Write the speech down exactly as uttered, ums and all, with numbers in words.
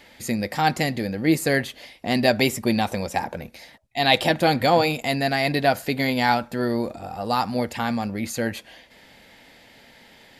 Seeing the content, doing the research, and uh, basically nothing was happening. And I kept on going, and then I ended up figuring out through a lot more time on research